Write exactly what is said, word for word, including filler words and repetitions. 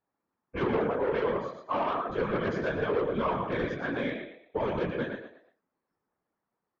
Pneumoconioles are generally extended with long tails and a pointed bill.